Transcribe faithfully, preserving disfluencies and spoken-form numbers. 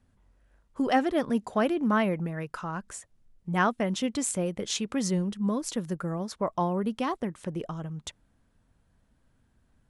who evidently quite admired Mary Cox, now ventured to say that she presumed most of the girls were already gathered for the autumn term.